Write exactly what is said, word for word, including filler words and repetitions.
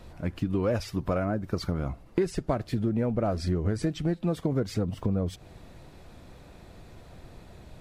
aqui do oeste do Paraná e de Cascavel. Esse partido União Brasil, recentemente nós conversamos com o Nelson